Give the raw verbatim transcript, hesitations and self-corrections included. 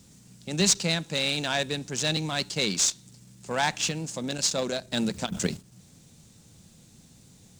In this campaign, I have been presenting my case for action for Minnesota and the country.